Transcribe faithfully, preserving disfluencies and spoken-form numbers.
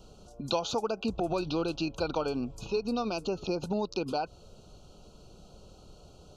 দর্শকরা কি প্রবল জোরে চিৎকার করেন। সেদিনও ম্যাচের শেষ মুহূর্তে ব্যাট